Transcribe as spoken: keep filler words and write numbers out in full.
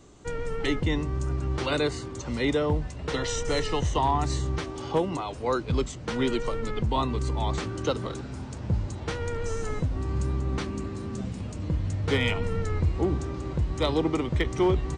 bacon, lettuce, tomato, their special sauce. Oh my word, it looks really fucking good. The bun looks awesome. Let's try the burger. Damn. Ooh, got a little bit of a kick to it.